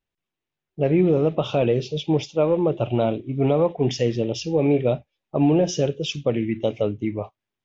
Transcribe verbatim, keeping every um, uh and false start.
La viuda de Pajares es mostrava maternal i donava consells a la seua amiga amb una certa superioritat altiva.